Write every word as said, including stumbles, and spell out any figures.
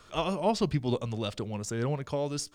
Also, people on the left don't want to say, they don't want to call this